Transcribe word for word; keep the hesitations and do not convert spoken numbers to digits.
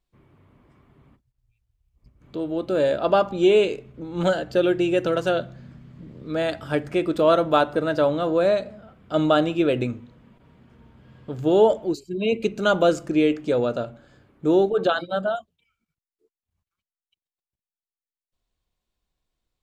तो वो तो है। अब आप ये म- चलो ठीक है, थोड़ा सा मैं हट के कुछ और अब बात करना चाहूँगा, वो है अंबानी की वेडिंग। वो उसने कितना बuzz क्रिएट किया हुआ था, लोगों को जानना था।